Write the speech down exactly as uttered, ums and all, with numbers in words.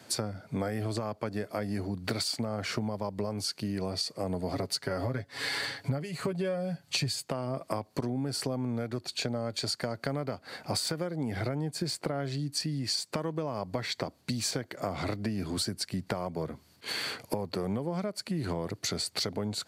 Na jihozápadě a jihu drsná Šumava, Blanský les a Novohradské hory. Na východě čistá a průmyslem nedotčená Česká Kanada a severní hranici strážící starobylá bašta Písek a hrdý husitský tábor. Od Novohradských hor přes Třeboňsko